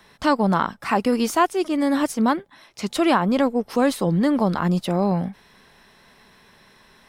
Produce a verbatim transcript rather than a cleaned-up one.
타거나 가격이 싸지기는 하지만 제철이 아니라고 구할 수 없는 건 아니죠.